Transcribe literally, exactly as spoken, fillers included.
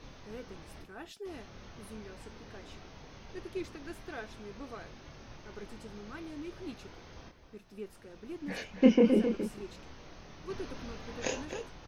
Это не страшное? Изумлялся Пикачу. Да какие ж тогда страшные бывают? Обратите внимание на их личико. Мертвецкая бледность, глаза как свечки. Вот эту кнопку только нажать,